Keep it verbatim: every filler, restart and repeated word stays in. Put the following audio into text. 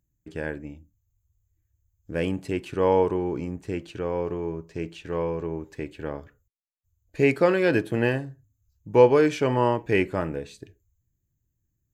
کردیم و این تکرار و این تکرار و تکرار و تکرار. پیکانو یادتونه؟ بابای شما پیکان داشته.